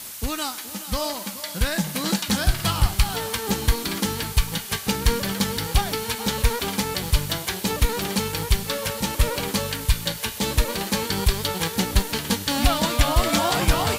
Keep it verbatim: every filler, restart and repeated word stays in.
Una, dos, tres, dos, tres, va. Yo, yo, yo, yo.